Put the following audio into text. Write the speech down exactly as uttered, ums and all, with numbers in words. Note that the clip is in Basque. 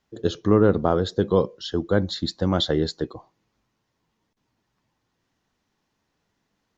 Explorer babesteko zeukan sistema saihesteko.